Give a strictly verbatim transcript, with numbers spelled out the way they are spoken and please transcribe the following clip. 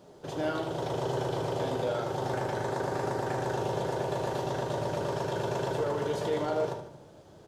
Now, and uh, where we just came out of.